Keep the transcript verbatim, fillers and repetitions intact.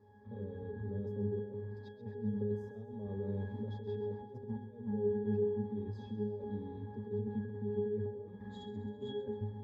Natomiast no, chciałem się wybrać sam, ale na szczęście tak postanowiłem, bo wiem, że w grupie jest siła i tylko dzięki grupie tutaj jechałem.